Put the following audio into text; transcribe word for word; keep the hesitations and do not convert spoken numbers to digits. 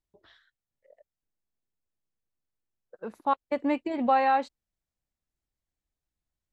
Fark etmek değil, bayağı